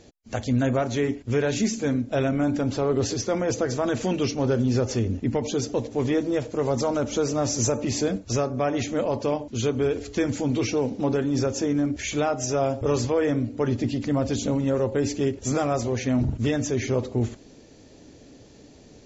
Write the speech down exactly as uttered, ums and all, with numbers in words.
Takim najbardziej wyrazistym elementem całego systemu jest tak zwany fundusz modernizacyjny. I poprzez odpowiednie wprowadzone przez nas zapisy zadbaliśmy o to, żeby w tym funduszu modernizacyjnym w ślad za rozwojem polityki klimatycznej Unii Europejskiej znalazło się więcej środków